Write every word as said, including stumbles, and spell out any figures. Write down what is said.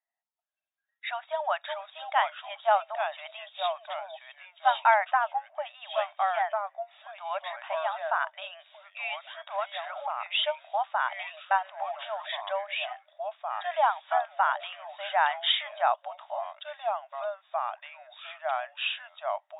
首先，我衷心感谢教宗决定庆祝梵二大公会议文献、司铎制培养法令与司铎职务与生活法令颁布六十周年。这两份法令虽然视角不同，这两份法令虽然视角不同。